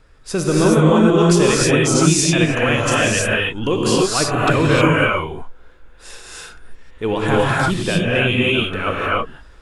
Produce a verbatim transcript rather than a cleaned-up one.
Says the moment one looks at it, one sees at a glance that it looks like Dodo. It will have to keep that name, no doubt.